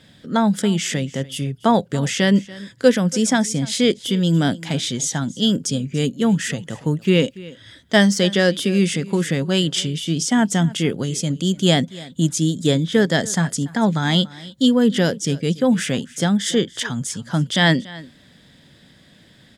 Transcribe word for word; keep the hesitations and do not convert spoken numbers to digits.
浪费水的举报飙升，各种迹象显示居民们开始响应节约用水的呼吁。但随着区域水库水位持续下降至危险低点，以及炎热的夏季到来，意味着节约用水将是长期抗战。